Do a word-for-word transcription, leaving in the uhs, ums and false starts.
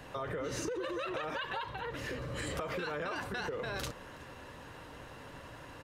Marcos, uh, how can I help you?